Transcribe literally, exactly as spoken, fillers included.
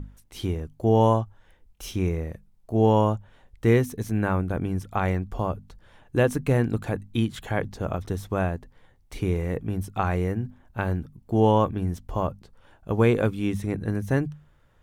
铁锅, 铁锅. This is a noun that means iron pot. Let's again look at each character of this word. 铁 means iron and 锅 means pot. A way of using it in a sentence.